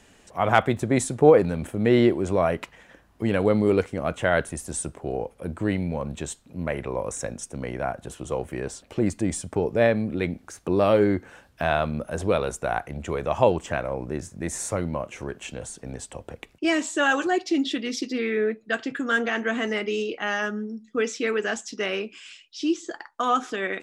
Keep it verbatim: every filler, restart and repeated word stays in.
I'm happy to be supporting them. For me, it was like, you know, when we were looking at our charities to support, a green one just made a lot of sense to me. That just was obvious. Please do support them, links below. Um, as well as that, enjoy the whole channel. There's, there's so much richness in this topic. Yes, so I would like to introduce you to Doctor Kumanga Andra Hanedi, um, who is here with us today. She's author